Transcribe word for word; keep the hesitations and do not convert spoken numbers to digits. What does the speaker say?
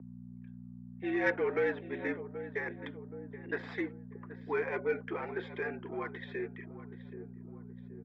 He had always believed that the sick were able to understand what he said.